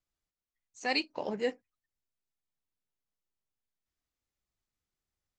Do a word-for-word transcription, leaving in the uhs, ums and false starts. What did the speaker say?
Misericórdia.